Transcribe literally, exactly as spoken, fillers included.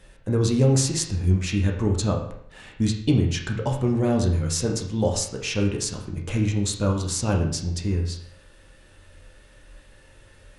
and there was a young sister whom she had brought up, whose image could often rouse in her a sense of loss that showed itself in occasional spells of silence and tears.